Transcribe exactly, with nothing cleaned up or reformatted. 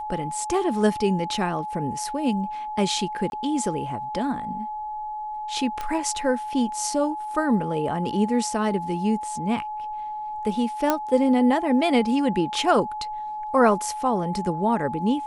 But instead of lifting the child from the swing, as she could easily have done, she pressed her feet so firmly on either side of the youth's neck that he felt that in another minute he would be choked, or else fall into the water beneath